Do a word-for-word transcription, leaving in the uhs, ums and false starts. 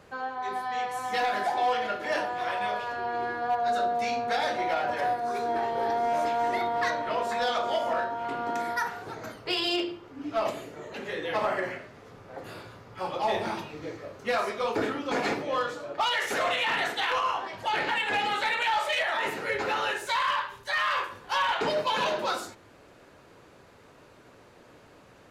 It speaks. Yeah, it's falling in a pit. I know. That's a deep bag you got there. You don't see that at Walmart. Beep. Oh. Okay, there. Oh, here. Oh, okay. Oh, wow. Yeah, we go through the forest. Oh, they're shooting at us now! Why? I didn't even know there was anybody else here! Ice cream villain, stop! Stop! Ah! Oompa Loompas!